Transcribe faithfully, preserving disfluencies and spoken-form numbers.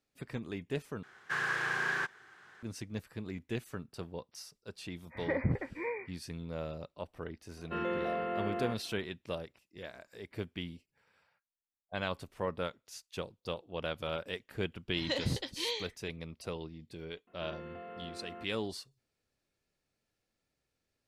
significantly different. Significantly different to what's achievable using uh, operators in A P L. And we've demonstrated, like, yeah, it could be an outer product, jot dot whatever. It could be just splitting until you do it, um, use A P Ls